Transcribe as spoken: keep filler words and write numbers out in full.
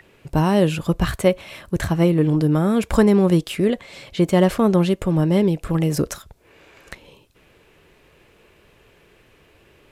pas, je repartais au travail le lendemain, je prenais mon véhicule, j'étais à la fois un danger pour moi-même et pour les autres.